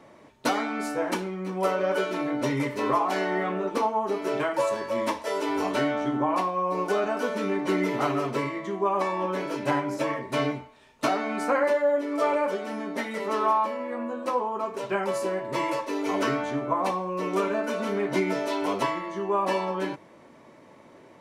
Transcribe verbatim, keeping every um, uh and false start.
Dance then, wherever you may be, for I am the Lord of the dance, said he. I'll lead you all, wherever you may be, and I'll lead you all in the dance, said he. Dance then, wherever you may be, for I am the Lord of the dance, said he. I'll lead you all, wherever you may be, I'll lead you all in